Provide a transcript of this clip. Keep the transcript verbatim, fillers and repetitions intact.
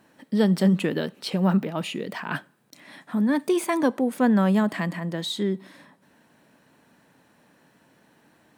认真觉得千万不要学它。好，那第三个部分呢，要谈谈的是